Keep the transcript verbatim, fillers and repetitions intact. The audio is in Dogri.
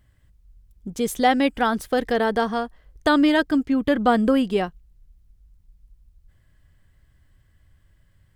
जिसलै में ट्रांसफर करा दा हा तां मेरा कंप्यूटर बंद होई गेआ।